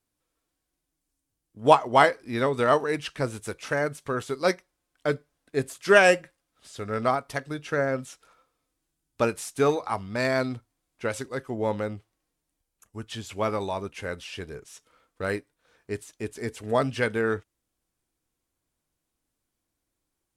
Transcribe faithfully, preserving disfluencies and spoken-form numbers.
Why, why, you know, they're outraged because it's a trans person. Like, a, it's drag, so they're not technically trans, but it's still a man dressing like a woman, which is what a lot of trans shit is, right? It's, it's, it's one gender.